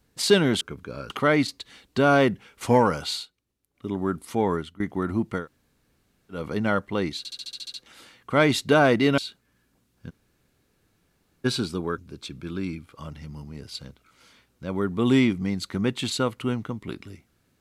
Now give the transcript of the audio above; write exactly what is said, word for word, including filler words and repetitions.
Sinners of God. Christ died for us. Little word for is Greek word huper, of in our place. Christ died in us. This is the work that you believe on him when we ascend. That word believe means commit yourself to him completely.